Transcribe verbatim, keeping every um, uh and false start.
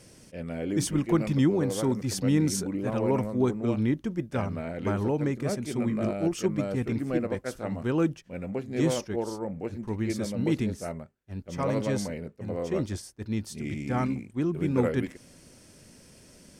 This will continue, and so this means that a lot of work will need to be done by lawmakers, and so we will also be getting feedbacks from village, districts, and provinces meetings, and challenges and changes that needs to be done will be noted.